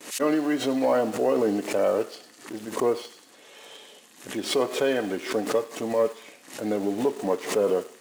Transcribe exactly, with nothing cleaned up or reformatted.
The only reason why I'm boiling the carrots is because if you saute them, they shrink up too much and they will look much better